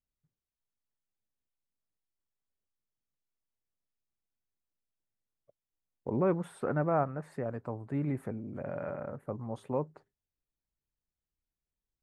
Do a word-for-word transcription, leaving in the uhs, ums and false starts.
والله بص، انا بقى عن نفسي يعني تفضيلي في ال- في المواصلات.